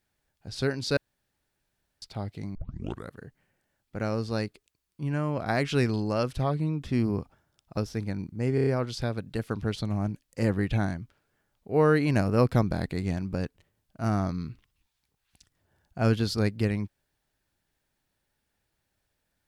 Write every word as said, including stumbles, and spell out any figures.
a certain set talking whatever. But I was like, you know, I actually love talking to, I was thinking maybe I'll just have a different person on every time. Or, you know, they'll come back again. But um, I was just like getting